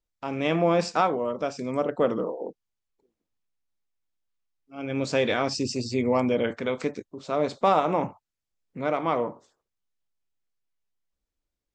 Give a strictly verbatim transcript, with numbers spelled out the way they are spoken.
Anemo es agua, ¿verdad? Si no me recuerdo. Anemo es aire. Ah, sí, sí, sí, Wanderer. Creo que te- usaba espada, ¿no? No era mago.